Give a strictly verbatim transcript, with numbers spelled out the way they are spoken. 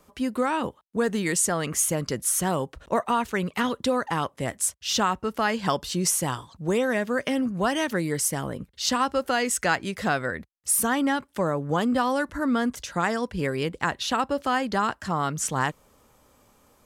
you grow. Whether you're selling scented soap or offering outdoor outfits, Shopify helps you sell. Wherever and whatever you're selling, Shopify's got you covered. Sign up for a one dollar per month trial period at shopify.com slash